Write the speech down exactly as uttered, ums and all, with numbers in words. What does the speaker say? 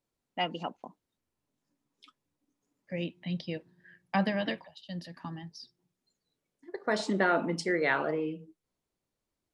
That would be helpful. Great, thank you. Are there other questions or comments? I have a question about materiality.